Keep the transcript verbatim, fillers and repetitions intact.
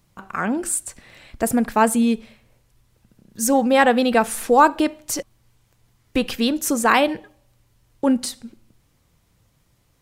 Angst, dass man quasi so mehr oder weniger vorgibt, bequem zu sein und